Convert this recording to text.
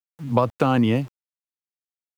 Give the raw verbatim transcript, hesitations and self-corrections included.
battaniye